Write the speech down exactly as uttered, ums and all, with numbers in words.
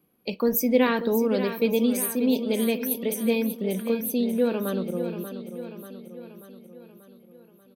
È considerato uno dei fedelissimi dell'ex presidente del Consiglio Romano Prodi.